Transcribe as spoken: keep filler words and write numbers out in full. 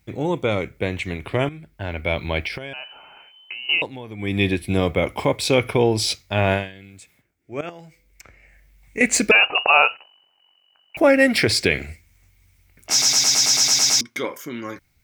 all about Benjamin Creme and about Maitreya. A lot more than we needed to know about crop circles, and, well, it's about quite interesting. Got from like